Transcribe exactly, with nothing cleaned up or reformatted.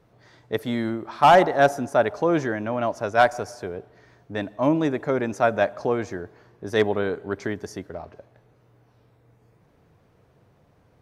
If you hide S inside a closure and no one else has access to it, then only the code inside that closure is able to retrieve the secret object.